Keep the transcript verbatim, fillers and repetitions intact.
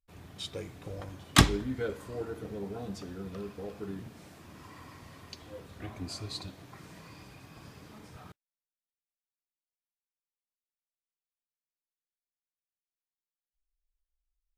state corns. So you've had four different little runs here, and they're all pretty, pretty consistent.